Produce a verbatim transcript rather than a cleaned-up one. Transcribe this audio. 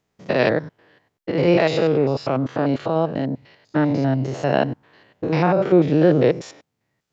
there. Today I showed you from twenty twelve and nineteen ninety-seven. We have approved limits